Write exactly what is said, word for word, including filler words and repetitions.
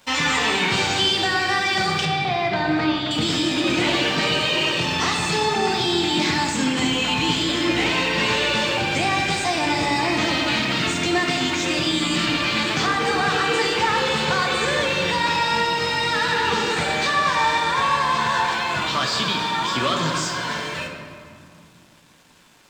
走り際立つ。